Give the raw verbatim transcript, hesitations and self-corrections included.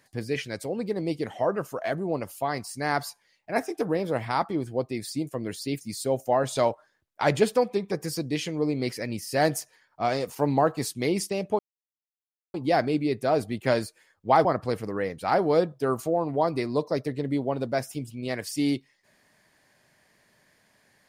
position that's only going to make it harder for everyone to find snaps. And I think the Rams are happy with what they've seen from their safety so far. So I just don't think that this addition really makes any sense. Uh, from Marcus May's standpoint, yeah, maybe it does, because why want to play for the Rams? I would. They're four and one. They look like they're going to be one of the best teams in the N F C.